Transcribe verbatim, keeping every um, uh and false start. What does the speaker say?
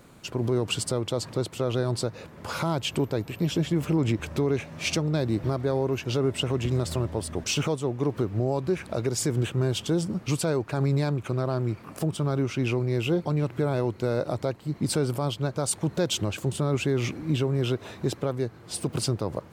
Próbują przez cały czas, to jest przerażające, pchać tutaj tych nieszczęśliwych ludzi, których ściągnęli na Białoruś, żeby przechodzili na stronę polską. Przychodzą grupy młodych, agresywnych mężczyzn, rzucają kamieniami, konarami funkcjonariuszy i żołnierzy. Oni odpierają te ataki i co jest ważne, ta skuteczność funkcjonariuszy i żołnierzy jest prawie stuprocentowa.